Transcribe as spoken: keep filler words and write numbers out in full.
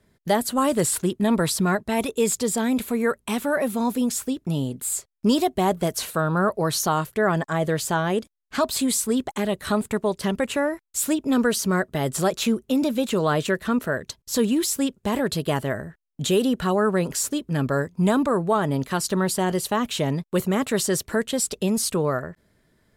That's why the Sleep Number Smart Bed is designed for your ever-evolving sleep needs. Need a bed that's firmer or softer on either side? Helps you sleep at a comfortable temperature? Sleep Number Smart Beds let you individualize your comfort, so you sleep better together. J D Power ranks Sleep Number number one in customer satisfaction with mattresses purchased in-store.